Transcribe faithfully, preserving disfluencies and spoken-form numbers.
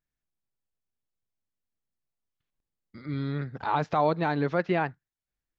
امم عايز تعوضني عن اللي فات يعني؟